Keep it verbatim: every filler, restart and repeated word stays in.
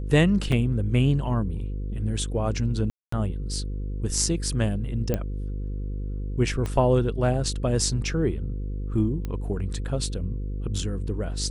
Then came the main army in their squadrons and battalions, with six men in depth, which were followed at last by a centurion, who, according to custom, observed the rest.